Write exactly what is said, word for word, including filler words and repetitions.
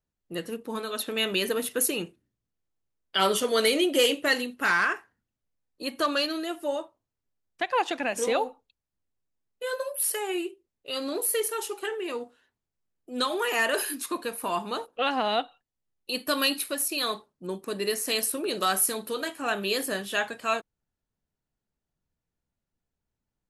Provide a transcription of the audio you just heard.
Ainda tava empurrando o negócio pra minha mesa, mas tipo assim, ela não chamou nem ninguém pra limpar e também não levou Será que ela achou que era seu? pro. Não sei. Eu não sei se ela achou que era meu. Não era, de qualquer forma. Aham. E também, tipo assim, ela não poderia sair assumindo. Ela sentou naquela mesa já com aquela